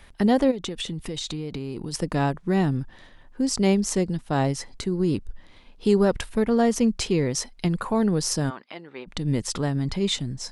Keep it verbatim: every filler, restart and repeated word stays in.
Another Egyptian fish deity was the god Rem, whose name signifies to weep. He wept fertilizing tears, and corn was sown and reaped amidst lamentations.